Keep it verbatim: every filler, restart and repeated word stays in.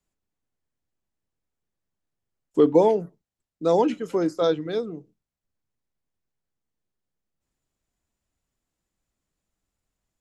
Foi bom? Na onde que foi o estágio mesmo?